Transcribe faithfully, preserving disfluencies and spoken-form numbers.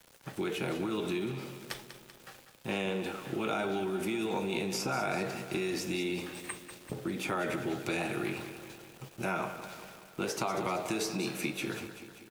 which I will do. And what I will reveal on the inside is the rechargeable battery. Now, let's talk about this neat feature.